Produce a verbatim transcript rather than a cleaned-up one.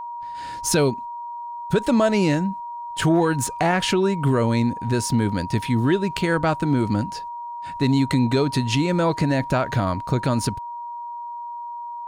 So put the money in towards actually growing this movement. If you really care about the movement, then you can go to G M L connect dot com, click on support.